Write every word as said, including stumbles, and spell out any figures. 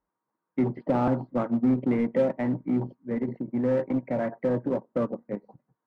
It starts one week later and is very similar in character to Oktoberfest.